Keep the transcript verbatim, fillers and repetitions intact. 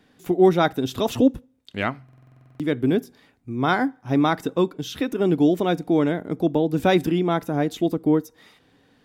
veroorzaakte een strafschop. Ja. Die werd benut. Maar hij maakte ook een schitterende goal vanuit de corner. Een kopbal. De vijf drie maakte hij, het slotakkoord.